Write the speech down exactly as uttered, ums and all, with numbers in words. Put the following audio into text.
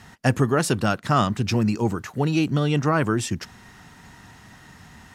at Progressive dot com to join the over twenty-eight million drivers who...